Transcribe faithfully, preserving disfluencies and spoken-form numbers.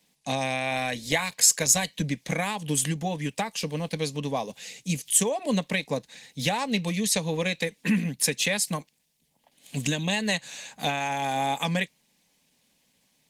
як сказати тобі правду з любов'ю так, щоб воно тебе збудувало. І в цьому, наприклад, я не боюся говорити, це чесно, для мене американські